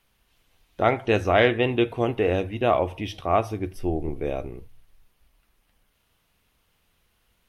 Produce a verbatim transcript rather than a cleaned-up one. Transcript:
Dank der Seilwinde konnte er wieder auf die Straße gezogen werden.